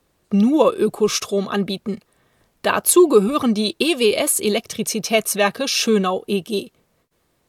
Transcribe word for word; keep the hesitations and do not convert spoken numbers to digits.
nur Ökostrom anbieten. Dazu gehören die E W S Elektrizitätswerke Schönau E G.